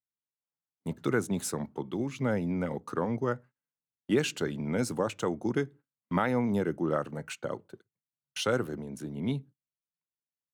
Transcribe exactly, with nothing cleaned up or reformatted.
Niektóre z nich są podłużne, inne okrągłe, jeszcze inne, zwłaszcza u góry, mają nieregularne kształty. Przerwy między nimi